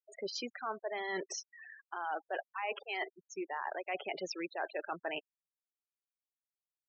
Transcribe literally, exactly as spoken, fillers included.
because she's confident, uh, but I can't do that. Like, I can't just reach out to a company.